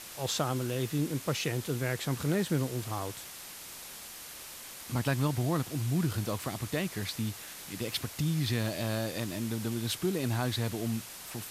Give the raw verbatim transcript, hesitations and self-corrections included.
als samenleving een patiënt een werkzaam geneesmiddel onthoudt. Maar het lijkt wel behoorlijk ontmoedigend ook voor apothekers die de expertise uh, en, en de, de, de spullen in huis hebben om voor